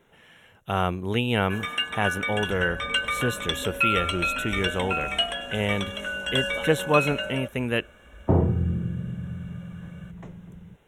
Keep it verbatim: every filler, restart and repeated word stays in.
Um, Liam has an older sister, Sophia, who's two years older. And it just wasn't anything that